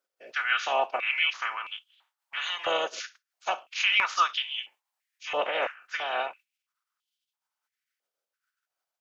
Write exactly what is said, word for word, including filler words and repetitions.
就比如说本来没有绯闻的，然后呢，他却硬是给你说，哎呀，这个